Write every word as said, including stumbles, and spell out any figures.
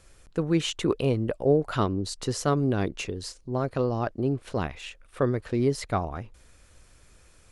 The wish to end all comes to some natures like a lightning flash from a clear sky.